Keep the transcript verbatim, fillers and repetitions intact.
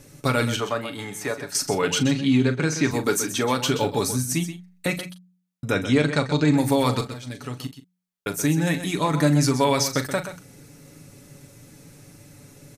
paraliżowanie inicjatyw społecznych i represje wobec działaczy opozycji, ekipa Gierka podejmowała doraźne kroki operacyjne i organizowała spektakl